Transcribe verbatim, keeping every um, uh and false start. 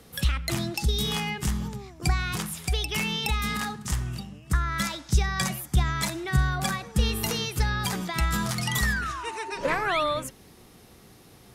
What's happening here? Let's figure it out. I just gotta know what this is all about. Girls,